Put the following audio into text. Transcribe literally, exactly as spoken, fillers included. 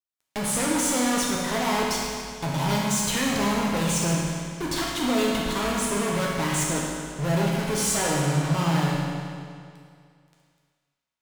and so the sails were cut out, and the hands turned down and basted, and tucked away into Polly's little work basket, ready for the sewing on the morrow.